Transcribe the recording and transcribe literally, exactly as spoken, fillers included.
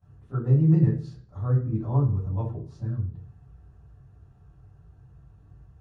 For many minutes, the heart beat on with a muffled sound.